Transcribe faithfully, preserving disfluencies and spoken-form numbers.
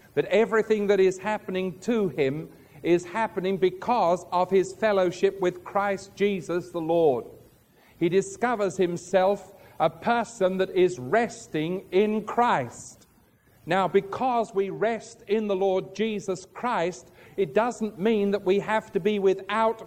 But everything that is happening to him is happening because of his fellowship with Christ Jesus the Lord. He discovers himself a person that is resting in Christ. Now, because we rest in the Lord Jesus Christ, it doesn't mean that we have to be without